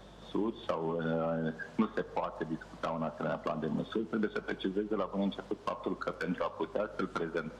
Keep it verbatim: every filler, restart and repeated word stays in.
sus sau nu se poate discuta un asemenea plan de măsuri, trebuie să precizez de la bun început faptul că pentru a putea să-l prezentăm